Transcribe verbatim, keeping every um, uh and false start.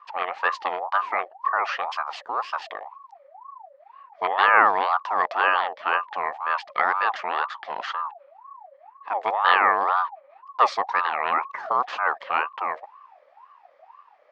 manifesting different portions of the school system. The narrowly authoritarian character of most elementary education, and the narrowly disciplinary cultural character of